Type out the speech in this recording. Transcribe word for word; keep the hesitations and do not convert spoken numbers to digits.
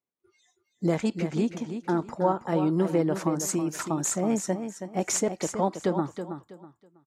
La République, en proie à une nouvelle offensive française, accepte promptement.